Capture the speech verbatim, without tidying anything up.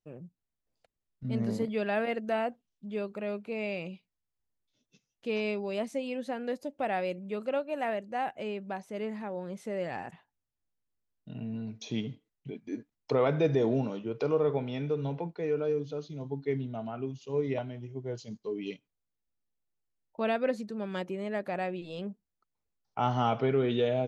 Entonces Mm, yo la verdad, yo creo que, que voy a seguir usando estos para ver. Yo creo que la verdad eh, va a ser el jabón ese de Lara. mm, sí, De- de- pruebas desde uno. Yo te lo recomiendo no porque yo lo haya usado, sino porque mi mamá lo usó y ya me dijo que se sentó bien. Cora, pero si tu mamá tiene la cara bien. Ajá, pero ella